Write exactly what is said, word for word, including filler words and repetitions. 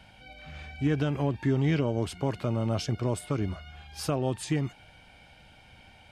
Jedan od pionira ovog sporta na našim prostorima, sa Locijem